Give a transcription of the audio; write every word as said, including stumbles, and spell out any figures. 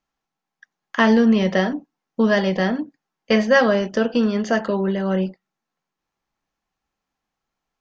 Aldundietan, udaletan, ez dago etorkinentzako bulegorik.